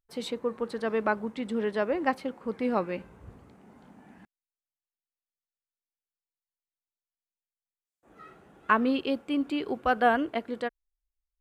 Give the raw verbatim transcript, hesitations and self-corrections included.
শেকড় পচে যাবে বা গুটি ঝরে যাবে, গাছের ক্ষতি হবে। আমি এই তিনটি উপাদান এক লিটার